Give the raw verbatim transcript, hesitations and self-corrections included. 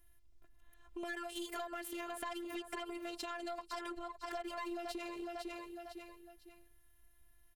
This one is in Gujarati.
મારો ઈ-કોમર્સ વ્યવસાય વિક્રમી વેચાણનો અનુભવ કરી રહ્યો છે